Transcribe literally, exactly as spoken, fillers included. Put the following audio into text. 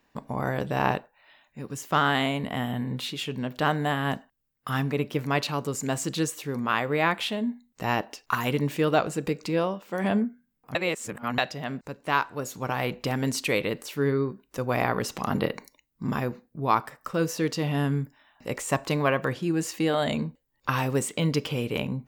or that it was fine and she shouldn't have done that. I'm going to give my child those messages through my reaction that I didn't feel that was a big deal for him. I think it's around that to him, but that was what I demonstrated through the way I responded. My walk closer to him, accepting whatever he was feeling. I was indicating